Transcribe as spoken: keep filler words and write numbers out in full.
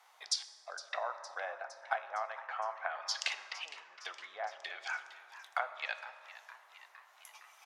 Its dark red ionic compounds contain the reactive anion.